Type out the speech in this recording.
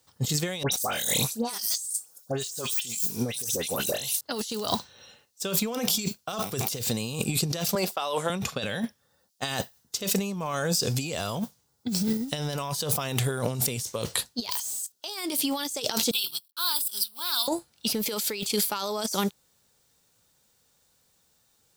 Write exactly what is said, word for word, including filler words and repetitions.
And she's very inspiring. Yes. I just hope she makes it big one day. Oh, she will. So if you want to keep up with Tiffany, you can definitely follow her on Twitter at Tiffany Mars V O. Mm-hmm. And then also find her on Facebook. Yes. And if you want to stay up to date with us as well, you can feel free to follow us on